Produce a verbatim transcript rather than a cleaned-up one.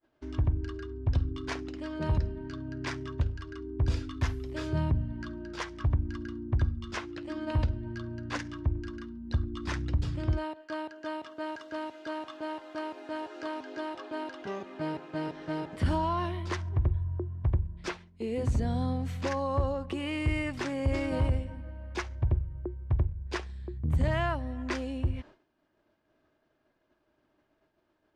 Is unforgiving. Tell me